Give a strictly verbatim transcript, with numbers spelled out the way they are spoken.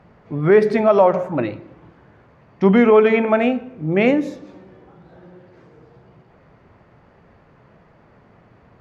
wasting a lot of money. To be rolling in money means